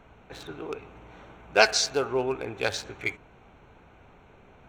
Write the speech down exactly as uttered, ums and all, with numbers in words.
is to do it. That's the role and justification